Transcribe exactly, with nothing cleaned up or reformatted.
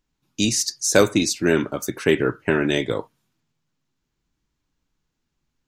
East-southeast rim of the crater Parenago.